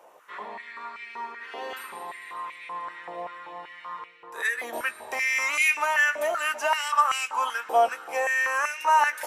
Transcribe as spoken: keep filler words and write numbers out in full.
तेरी मिट्टी में मिल जावा गुल बन के मैं